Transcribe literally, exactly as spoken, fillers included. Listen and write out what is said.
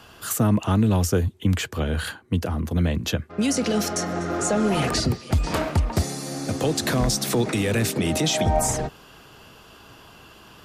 Achtsam anhören im Gespräch mit anderen Menschen. Music Loft Song Reaction. Ein Podcast von E R F Media Schweiz.